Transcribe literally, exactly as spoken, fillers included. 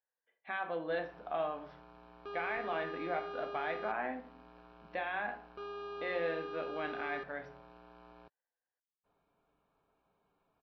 have a list of guidelines that you have to abide by, that is when I first